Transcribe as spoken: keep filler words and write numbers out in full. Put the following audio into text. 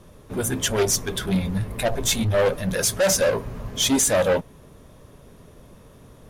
With a choice between cappuccino and espresso, she settled